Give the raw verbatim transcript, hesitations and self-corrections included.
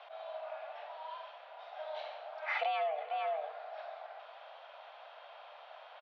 Хрен, хрен.